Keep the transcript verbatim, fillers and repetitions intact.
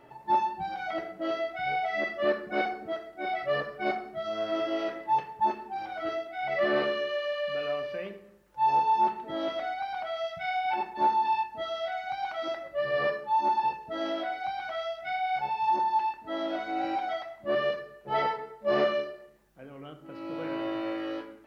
Alors là, pastourelle.